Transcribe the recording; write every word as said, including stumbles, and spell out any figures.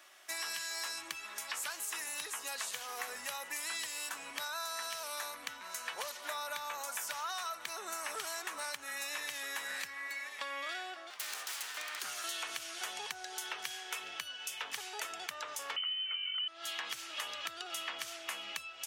Sensiz yaşayabilmem, otlara saldın beni.